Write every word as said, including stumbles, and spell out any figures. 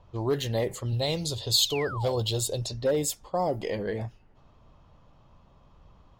originate from names of historic villages in today's Prague area.